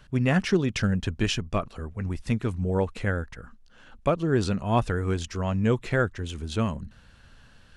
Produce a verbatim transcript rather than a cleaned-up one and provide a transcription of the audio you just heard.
We naturally turn to Bishop Butler when we think of moral character. Butler is an author who has drawn no characters of his own.